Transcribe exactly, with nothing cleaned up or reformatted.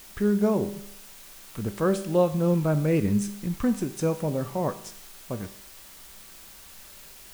pure gold. For the first love known by maidens imprints itself on their hearts like a